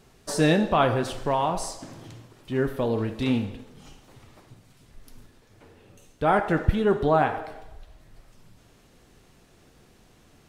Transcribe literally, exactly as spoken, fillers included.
Sin by his cross, dear fellow redeemed. Doctor Peter Black,